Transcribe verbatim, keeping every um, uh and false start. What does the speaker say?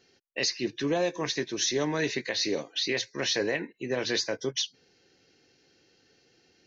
Escriptura de constitució o modificació, si és procedent, i dels estatuts.